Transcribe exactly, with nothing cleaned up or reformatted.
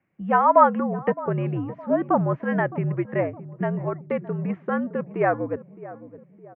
ಯಾವಾಗ್ಲೂ ಊಟದ ಕೊನೆಯಲ್ಲಿ ಸ್ವಲ್ಪ ಮೊಸರನ್ನ ತಿಂದ್ಬಿಟ್ರೆ ನಂಗೆ ಹೊಟ್ಟೆ ತುಂಬಿ ಸಂತೃಪ್ತಿ ಆಗೋಗುತ್ತೆ.